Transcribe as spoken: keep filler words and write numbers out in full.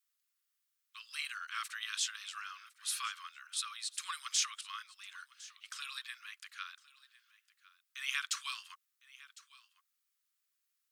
The leader, after yesterday's round, was five under, so he's twenty-one strokes behind the leader. He clearly didn't make the cut. And he had a twelve.